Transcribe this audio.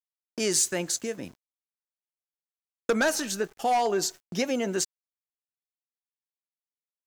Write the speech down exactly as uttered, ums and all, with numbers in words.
is thanksgiving. The message that Paul is giving in this